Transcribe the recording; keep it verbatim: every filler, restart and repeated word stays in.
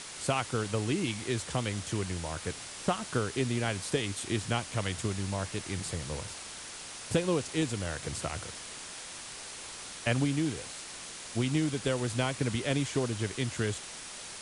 Soccer, the league, is coming to a new market. Soccer in the United States is not coming to a new market in Saint Louis. Saint Louis is American soccer. And we knew this. We knew that there was not going to be any shortage of interest